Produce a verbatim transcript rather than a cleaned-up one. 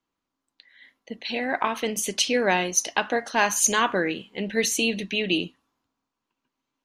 The pair often satirized upper-class snobbery and perceived beauty.